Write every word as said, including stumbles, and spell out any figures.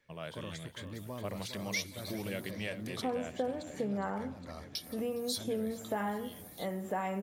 korostuksen, niin varmasti moni kuulijakin miettii sitä. Constant Singer, Lim Kim San and Zain